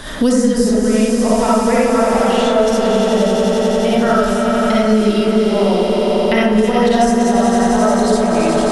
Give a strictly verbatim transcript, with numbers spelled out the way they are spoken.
Wisdom supreme, oh how great art thou showest in earth and in the evil world, and what justice thou hast distributed.